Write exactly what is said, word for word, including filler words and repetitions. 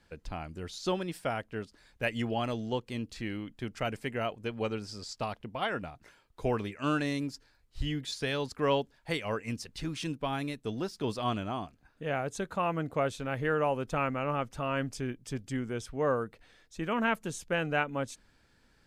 at time. There's so many factors that you want to look into to try to figure out that whether this is a stock to buy or not. Quarterly earnings, huge sales growth. Hey, are institutions buying it? The list goes on and on. Yeah, it's a common question. I hear it all the time. I don't have time to, to do this work. So you don't have to spend that much